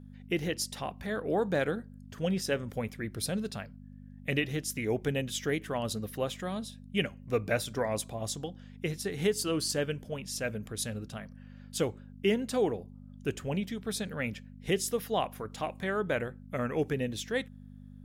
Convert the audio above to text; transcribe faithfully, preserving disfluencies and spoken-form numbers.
It hits top pair or better twenty-seven point three percent of the time. And it hits the open-ended straight draws and the flush draws, you know, the best draws possible. It hits, it hits those seven point seven percent of the time. So in total, the twenty-two percent range hits the flop for top pair or better, or an open-ended straight,